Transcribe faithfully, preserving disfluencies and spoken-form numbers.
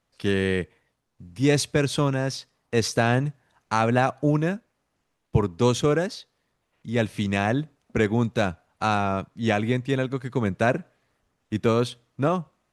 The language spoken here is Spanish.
que diez personas están, habla una por dos horas y al final pregunta, ah, ¿y alguien tiene algo que comentar? Y todos, no.